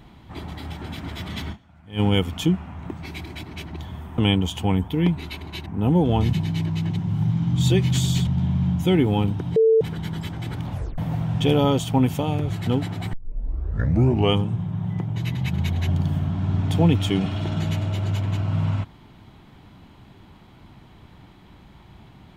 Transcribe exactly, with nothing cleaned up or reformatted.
And we have a two. Commanders twenty-three. Number one. six. thirty-one. Jedi's twenty-five. Nope. Number eleven. twenty-two.